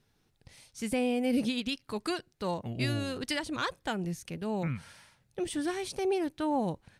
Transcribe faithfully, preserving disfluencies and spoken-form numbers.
自然エネルギー立国という打ち出しもあったんですけど、うん、でも取材してみると